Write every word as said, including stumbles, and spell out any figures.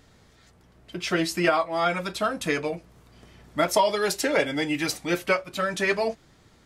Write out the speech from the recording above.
to trace the outline of the turntable. And that's all there is to it. And then you just lift up the turntable